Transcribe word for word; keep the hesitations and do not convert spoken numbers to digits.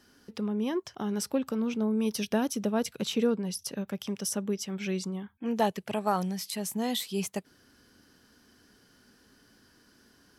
Это момент, насколько нужно уметь ждать и давать очередность каким-то событиям в жизни. Да, ты права. У нас сейчас, знаешь, есть так...